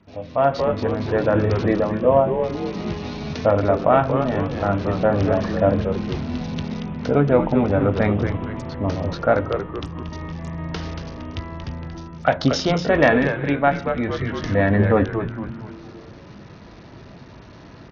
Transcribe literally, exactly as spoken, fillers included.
Apa simplemente darle free download, pasar la página y está empieza la descarga. Pero yo como ya lo tengo, no lo descargo. Aquí siempre le dan el free básico y le dan el rollo.